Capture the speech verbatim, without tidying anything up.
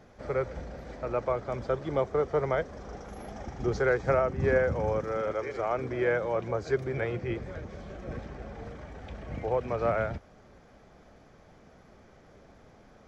मग़फ़िरत अल्लाह पाक हम सब की मग़फ़िरत फरमाए। दूसरा अशरा भी है और रमज़ान भी है और मस्जिद भी नहीं थी, बहुत मज़ा आया।